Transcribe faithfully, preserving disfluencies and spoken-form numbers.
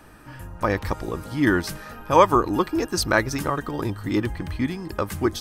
by a couple of years. However, looking at this magazine article in Creative Computing, of which